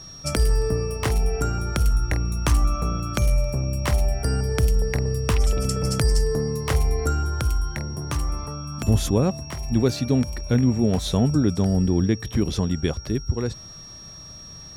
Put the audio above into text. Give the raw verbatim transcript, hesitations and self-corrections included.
Bonsoir, nous voici donc à nouveau ensemble dans nos lectures en liberté pour la